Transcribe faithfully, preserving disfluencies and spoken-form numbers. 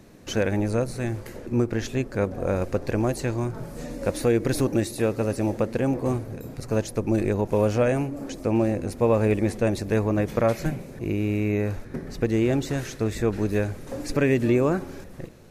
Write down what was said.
Нашої організації ми прийшли, щоб підтримати його, щоб своєю присутністю оказати йому підтримку, сказати, що ми його поважаємо, що ми з повагою вельми ставимося до його праці і сподіваємося, що все буде справедливо.